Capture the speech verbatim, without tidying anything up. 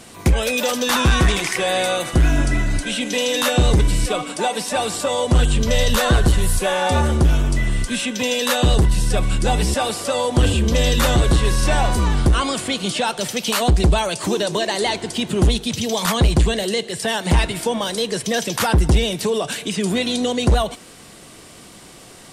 No, you don't believe in yourself. You should be in love with yourself. Love yourself so much you made love to yourself. You should be in love with yourself. Love yourself so much you made love to yourself. I'm a freaking shark, a freaking ugly barracuda, but I like to keep it real, keep you one hundred. When I liquor, say I'm happy for my niggas, Nelson, Prodigy, and Tula. If you really know me well,